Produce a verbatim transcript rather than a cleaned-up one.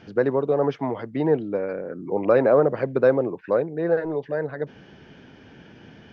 بالنسبه لي برضو انا مش من محبين ال- الاونلاين قوي، انا بحب دايما الاوفلاين. ليه؟ لان الاوفلاين الحاجه